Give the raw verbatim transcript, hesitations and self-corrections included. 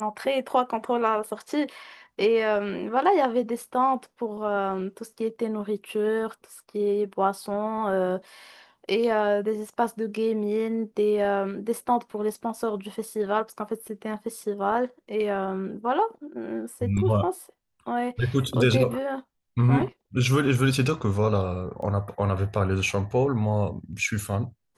l'entrée, trois contrôles à la sortie. Et hem, voilà, il y avait des stands pour, hem, tout ce qui était nourriture, tout ce qui est boissons, heu et heu, des espaces de gaming, des, hem, des stands pour les sponsors du festival, parce qu'en fait, c'était un festival et hem, voilà, mmh, c'est tout, je Ouais. pense. Ouais, Écoute, au déjà, début, mhm. ouais, Je voulais, je voulais te dire que voilà, on a, on avait parlé de Sean Paul, moi, je suis fan.